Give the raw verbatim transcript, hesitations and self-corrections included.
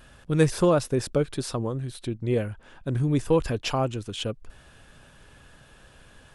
When they saw us, they spoke to someone who stood near, and whom we thought had charge of the ship.